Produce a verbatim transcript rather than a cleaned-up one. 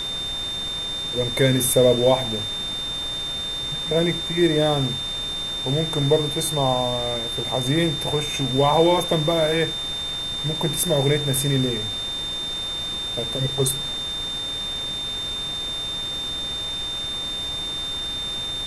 وإن كان السبب واحدة. أغاني كتير يعني. وممكن برضو تسمع في الحزين تخش، وهو أصلا بقى إيه، ممكن تسمع أغنية ناسيني ليه بتاعت تامر حسني.